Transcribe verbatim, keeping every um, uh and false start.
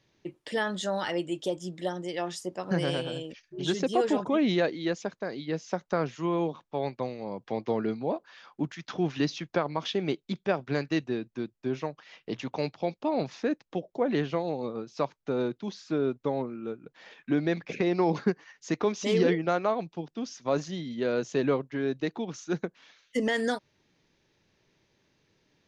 Et plein de gens avec des caddies blindés. Alors, je sais pas, on est Je sais jeudi pas pourquoi aujourd'hui. il y a, il y a certains, il y a certains jours pendant, euh, pendant le mois où tu trouves les supermarchés mais hyper blindés de, de, de gens et tu comprends pas en fait pourquoi les gens euh, sortent euh, tous euh, dans le, le même créneau. C'est comme s'il Mais y a oui, une alarme pour tous. Vas-y, euh, c'est l'heure de- des courses. c'est maintenant.